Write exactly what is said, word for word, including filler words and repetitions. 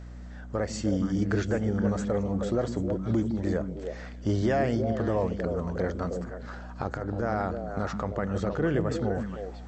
в России, и гражданином иностранного государства быть нельзя. И я и не подавал никогда на гражданство. А когда нашу компанию закрыли восьмого